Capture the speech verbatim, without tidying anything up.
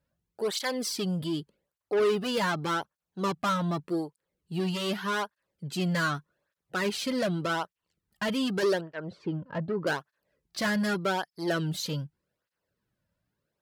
ꯀꯣꯁꯟꯁꯤꯡꯒꯤ ꯑꯣꯏꯕ ꯌꯥꯕ ꯃꯄꯥ ꯃꯄꯨ ꯌꯨꯌꯦꯍ ꯓꯤꯅ ꯄꯥꯏꯁꯤꯜꯂꯝꯕ ꯑꯔꯤꯕ ꯂꯝꯗꯝꯁꯤꯡ ꯑꯗꯨꯒ ꯆꯥꯟꯅꯕ ꯂꯝꯁꯤꯡ